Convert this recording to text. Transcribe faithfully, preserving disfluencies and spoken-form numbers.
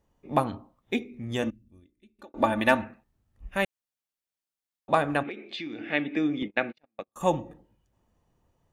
bằng x nhân với x cộng ba mươi lăm. hai ba mươi lăm x trừ hai mươi tư nghìn năm trăm bằng không.